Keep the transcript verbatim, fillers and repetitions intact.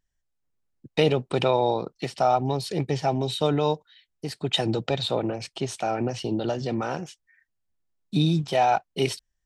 pero, pero estábamos, empezamos solo escuchando personas que estaban haciendo las llamadas y ya